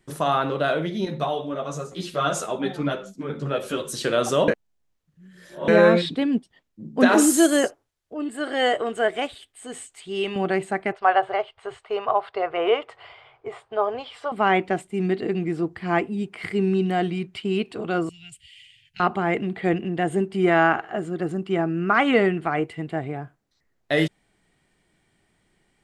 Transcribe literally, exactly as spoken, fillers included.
fahren oder irgendwie gegen einen Baum oder was weiß ich was, auch mit Ja. hundert, mit hundertvierzig oder so. Ja, Äh, stimmt. Und unsere, das, unsere, unser Rechtssystem oder ich sage jetzt mal das Rechtssystem auf der Welt ist noch nicht so weit, dass die mit irgendwie so K I-Kriminalität oder sowas arbeiten könnten. Da sind die ja, also da sind die ja meilenweit hinterher.